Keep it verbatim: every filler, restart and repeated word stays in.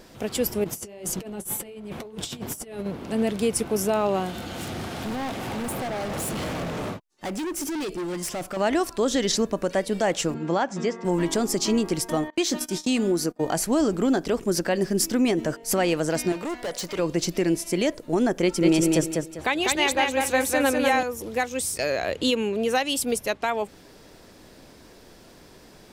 Прочувствовать себя на сцене, получить энергетику зала. Но мы стараемся. одиннадцатилетний Владислав Ковалев тоже решил попытать удачу. Влад с детства увлечен сочинительством. Пишет стихи и музыку. Освоил игру на трех музыкальных инструментах. В своей возрастной группе от четырёх до четырнадцати лет он на третьем месте. месте. Конечно, Конечно, я горжусь своим сыном. Я горжусь им вне зависимости от того,